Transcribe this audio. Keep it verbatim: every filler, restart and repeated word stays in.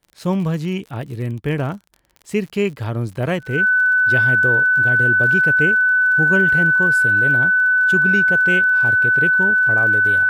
ᱥᱚᱢᱵᱷᱟᱡᱤ ᱟᱡᱨᱮᱱ ᱯᱮᱲᱟ ᱥᱤᱨᱠᱮ ᱜᱷᱟᱨᱚᱸᱡᱽ ᱫᱟᱨᱟᱭᱛᱮ, ᱡᱟᱦᱟᱸᱭ ᱫᱚ ᱜᱟᱫᱮᱞ ᱵᱟᱹᱜᱤ ᱠᱟᱛᱮ ᱢᱩᱜᱷᱚᱞ ᱴᱷᱮᱱ ᱠᱚ ᱥᱮᱱ ᱞᱮᱱᱟ, ᱪᱩᱜᱽᱞᱤ ᱠᱟᱛᱮ ᱦᱟᱨᱠᱮᱛ ᱨᱮᱠᱚ ᱯᱟᱲᱟᱣ ᱞᱮᱫᱮᱭᱟ ᱾